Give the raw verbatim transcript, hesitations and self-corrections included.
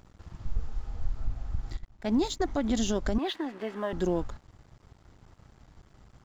Конечно, поддержу, конечно, здесь мой друг.